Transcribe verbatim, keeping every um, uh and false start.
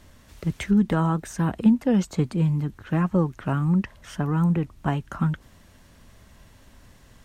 The two dogs are interested in the gravel ground surrounded by concrete.